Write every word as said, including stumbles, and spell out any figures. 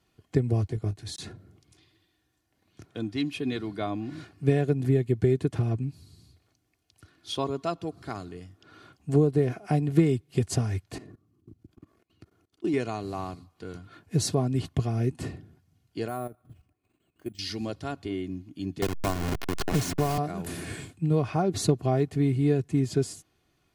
dem Worte Gottes. În timp ce ne rugam, während wir gebetet haben, s-a arătat o cale. Wurde ein Weg gezeigt. Nu era largă. Es war nicht breit. Era cât jumătate în interval. Es war nur halb so breit wie hier dieses